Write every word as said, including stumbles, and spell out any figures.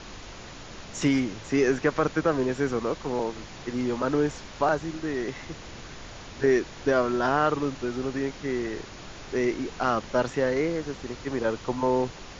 Sí, sí, es que aparte también es eso, ¿no? Como el idioma no es fácil de, de, de hablarlo, entonces uno tiene que eh, y adaptarse a ellos, tiene que mirar cómo